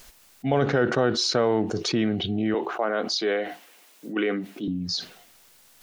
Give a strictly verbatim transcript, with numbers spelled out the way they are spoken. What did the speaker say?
Monaco tried to sell the team to New York financier William Pease.